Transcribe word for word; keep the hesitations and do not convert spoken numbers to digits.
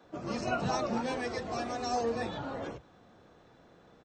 Please, make it time and holding.